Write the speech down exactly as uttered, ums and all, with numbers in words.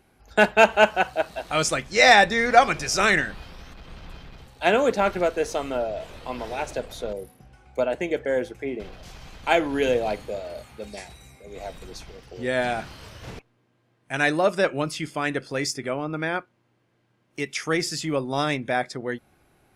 I was like, yeah, dude, I'm a designer. I know we talked about this on the on the last episode, but I think it bears repeating. I really like the the map that we have for this vehicle. Yeah. And I love that once you find a place to go on the map, it traces you a line back to where